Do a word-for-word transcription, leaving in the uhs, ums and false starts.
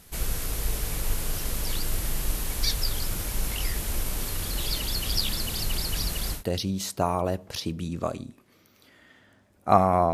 kteří stále přibývají. A